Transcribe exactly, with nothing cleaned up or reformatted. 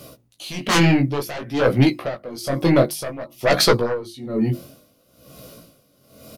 keeping this idea of meat prep as something that's somewhat flexible is, you know, you